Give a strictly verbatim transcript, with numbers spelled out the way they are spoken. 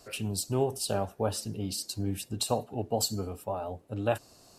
Directions north, south, west and east to move to the top or bottom of a file, and left